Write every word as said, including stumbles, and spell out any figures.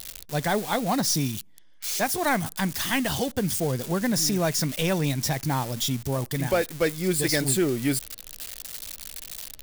Like, I, I want to see... That's what I'm I'm kind of hoping for, that we're going to see, like, some alien technology broken out. But but used again, week. too. Used...